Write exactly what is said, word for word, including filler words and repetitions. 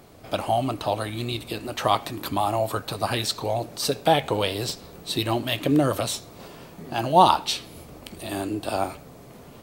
at home and told her, you need to get in the truck and come on over to the high school, sit back a ways so you don't make him nervous, and watch. And uh,